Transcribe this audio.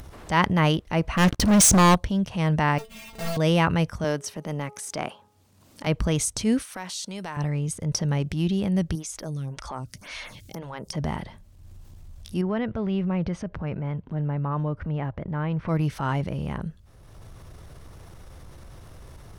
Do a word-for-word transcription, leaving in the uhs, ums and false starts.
That night, I packed my small pink handbag and laid out my clothes for the next day. I placed two fresh new batteries into my Beauty and the Beast alarm clock and went to bed. You wouldn't believe my disappointment when my mom woke me up at nine forty-five a.m.